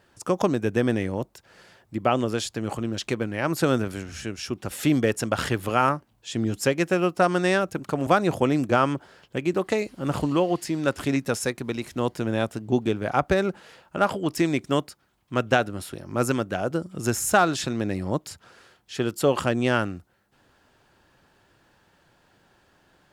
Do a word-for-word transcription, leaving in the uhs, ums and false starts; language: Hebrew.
אז קודם כל מדדי מניות, דיברנו על זה שאתם יכולים להשקיע במניה מסוימת, ושותפים בעצם בחברה שמיוצגת את אותה מניה, אתם כמובן יכולים גם להגיד, אוקיי, אנחנו לא רוצים להתחיל להתעסק בלקנות מניית גוגל ואפל, אנחנו רוצים לקנות מדד מסוים. מה זה מדד? זה סל של מניות, שלצורך העניין,